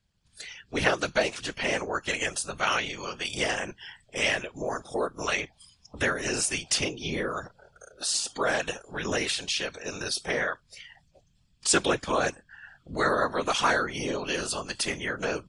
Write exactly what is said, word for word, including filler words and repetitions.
We have the Bank of Japan working against the value of the yen, and more importantly, there is the ten-year spread relationship in this pair. Simply put, wherever the higher yield is on the ten-year note,